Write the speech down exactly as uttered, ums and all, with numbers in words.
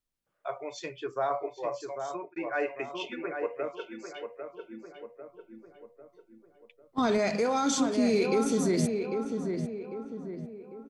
a conscientizar a população sobre a efetiva importância do. Olha, eu acho que esse exercício